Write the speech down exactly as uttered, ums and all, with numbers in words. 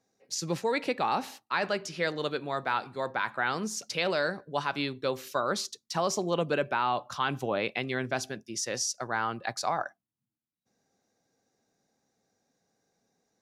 So before we kick off, I'd like to hear a little bit more about your backgrounds. Taylor, we'll have you go first. Tell us a little bit about Convoy and your investment thesis around X R.